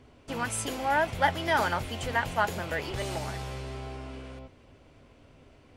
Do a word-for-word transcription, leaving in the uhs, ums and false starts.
you want to see more of, let me know and I'll feature that flock member even more.